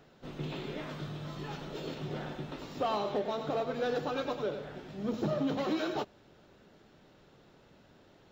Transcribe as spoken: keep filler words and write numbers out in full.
さあごばん空振り台でさん連発、無差よん連発。